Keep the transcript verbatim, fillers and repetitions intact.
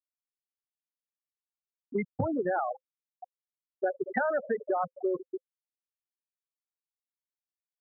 We pointed out that the counterfeit gospel